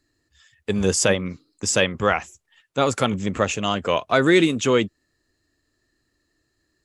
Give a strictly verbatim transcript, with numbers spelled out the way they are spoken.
in the same the same breath. That was kind of the impression I got. I really enjoyed